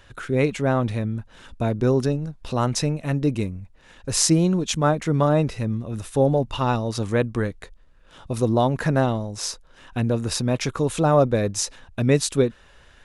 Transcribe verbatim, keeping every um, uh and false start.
create round him, by building, planting, and digging, a scene which might remind him of the formal piles of red brick, of the long canals, and of the symmetrical flower beds amidst which